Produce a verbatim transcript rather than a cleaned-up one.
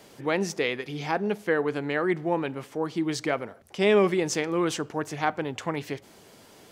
Wednesday that he had an affair with a married woman before he was governor. K M O V in Saint Louis reports it happened in twenty fifteen.